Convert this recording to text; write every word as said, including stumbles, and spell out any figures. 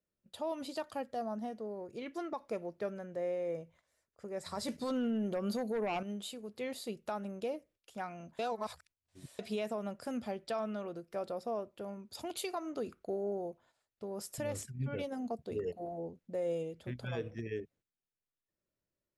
처음 시작할 때만 해도 일 분밖에 못 뛰었는데 그게 사십 분 연속으로 안 쉬고 뛸 수 있다는 게 그냥 베어가 학교에 비해서는 큰 발전으로 느껴져서 좀 성취감도 있고 또 스트레스 맞습니다. 풀리는 것도 네. 있고 네, 제가 좋더라고요. 이제